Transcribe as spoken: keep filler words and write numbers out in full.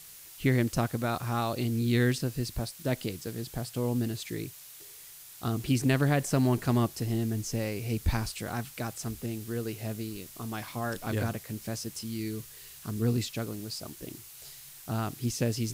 hear him talk about how in years of his past decades of his pastoral ministry, um, he's never had someone come up to him and say, "Hey, pastor, I've got something really heavy on my heart. I've yeah. got to confess it to you. I'm really struggling with something." Um, he says he's